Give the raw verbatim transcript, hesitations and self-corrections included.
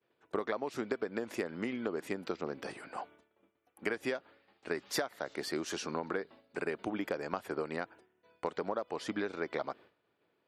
proclamó su independencia en mil novecientos noventa y uno. Grecia rechaza que se use su nombre República de Macedonia por temor a posibles reclamaciones